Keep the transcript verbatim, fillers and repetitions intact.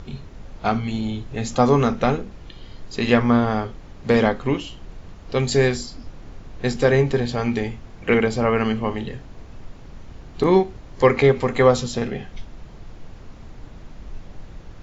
a mi estado natal, se llama Veracruz. Entonces estaría interesante regresar a ver a mi familia. ¿Tú por qué, por qué vas a Serbia?